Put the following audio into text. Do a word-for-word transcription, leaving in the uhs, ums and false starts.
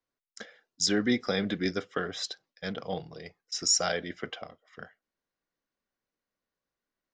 Zerbe claimed to be the first, and only, society photographer.